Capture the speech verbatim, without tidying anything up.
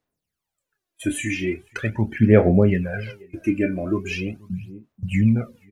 Ce sujet, très populaire au Moyen Âge, est également l'objet d'une